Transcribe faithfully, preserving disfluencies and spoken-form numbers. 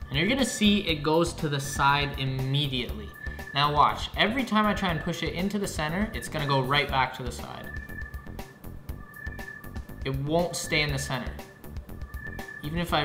And you're gonna see it goes to the side immediately. Now watch, every time I try and push it into the center, it's gonna go right back to the side. It won't stay in the center. Even if I